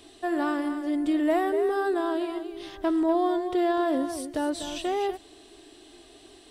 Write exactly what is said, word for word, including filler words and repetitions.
Allein sind die Lämmerlein, der Mond, der ist das Schiff.